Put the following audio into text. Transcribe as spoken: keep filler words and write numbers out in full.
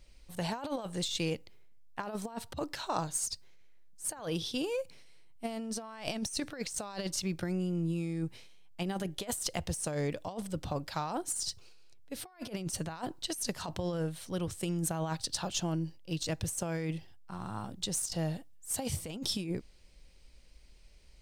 the How to Love the Shit Out of Life podcast. Sally here, and I am super excited to be bringing you another guest episode of the podcast. Before I get into that, just a couple of little things I like to touch on each episode, uh, just to say thank you.